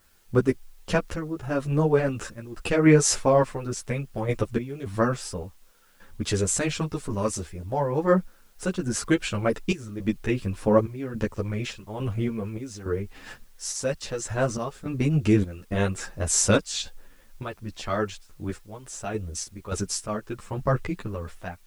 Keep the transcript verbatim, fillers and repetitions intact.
but the chapter would have no end and would carry us far from the standpoint of the universal, which is essential to philosophy, and moreover, such a description might easily be taken for a mere declamation on human misery, such as has often been given, and, as such, might be charged with one-sidedness because it started from particular facts.